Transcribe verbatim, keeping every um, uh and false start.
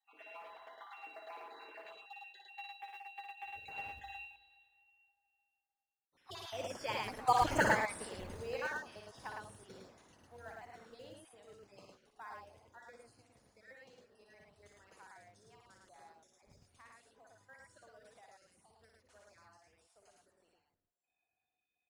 It's Jen, the bulk of our team. We are in Chelsea for an amazing opening by an artist who's very near and dear to my heart, Nia Mondo, and Cassie, her first solo show is Altered Gallery, so let's see.